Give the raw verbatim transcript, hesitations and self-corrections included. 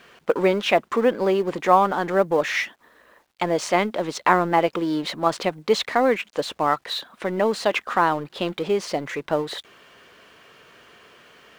but Wrench had prudently withdrawn under a bush, and the scent of its aromatic leaves must have discouraged the sparks, for no such crown came to his sentry post.